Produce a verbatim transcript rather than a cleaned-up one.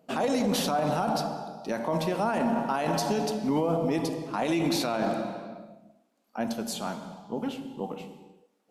Heiligenschein hat, der kommt hier rein. Eintritt nur mit Heiligenschein. Eintrittsschein. Logisch? Logisch.